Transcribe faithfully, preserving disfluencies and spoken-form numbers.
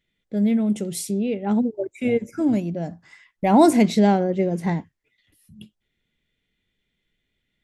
的那种酒席，然后我去蹭了一顿，然后才吃到的这个菜。